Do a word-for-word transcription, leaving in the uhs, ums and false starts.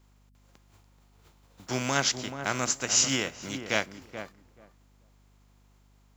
бумажки анастасия никак